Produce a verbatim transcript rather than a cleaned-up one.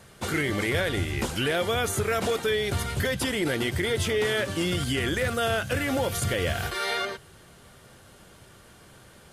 Крым Реалии для вас работает Катерина Некречия и Елена Римовская.